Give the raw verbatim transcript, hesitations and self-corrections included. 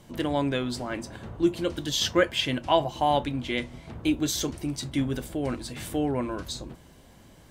something along those lines. Looking up the description of a Harbinger, it was something to do with a Forerunner. It was a Forerunner of something.